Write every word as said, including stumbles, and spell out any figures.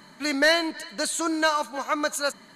implement the sunnah of Muhammad sallallahu alaihi wasallam.